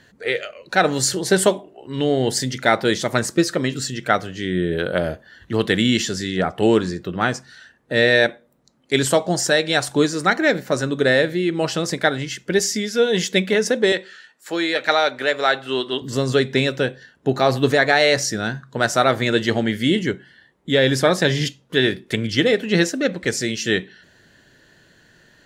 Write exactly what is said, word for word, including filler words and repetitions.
Cara, você só no sindicato, a gente tá falando especificamente do sindicato de, é, de roteiristas e atores e tudo mais, é, eles só conseguem as coisas na greve, fazendo greve e mostrando assim, cara, a gente precisa, a gente tem que receber. Foi aquela greve lá do, do, dos anos oitenta por causa do V H S, né? Começaram a venda de home video e aí eles falaram assim, a gente tem direito de receber, porque se a gente...